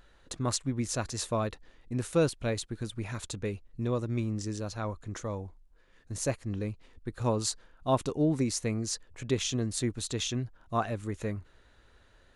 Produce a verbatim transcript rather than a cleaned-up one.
Must we be satisfied? In the first place, because we have to be. No other means is at our control. And secondly, because, after all these things, tradition and superstition are everything.